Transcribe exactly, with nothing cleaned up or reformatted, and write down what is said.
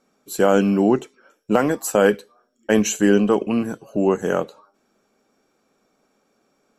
sozialen Not lange Zeit ein schwelender Unruheherd.